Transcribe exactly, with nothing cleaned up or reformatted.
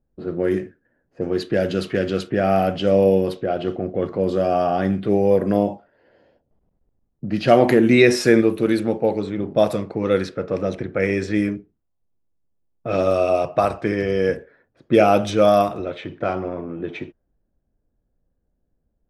Se vuoi, se vuoi spiaggia, spiaggia, spiaggia o spiaggia con qualcosa intorno. Diciamo che lì, essendo un turismo poco sviluppato ancora rispetto ad altri paesi, eh, a parte spiaggia, la città non, le città